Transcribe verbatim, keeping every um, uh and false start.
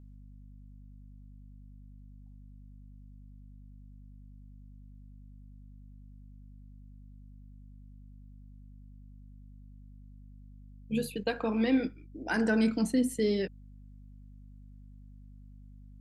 Je suis d'accord. Même un dernier conseil, c'est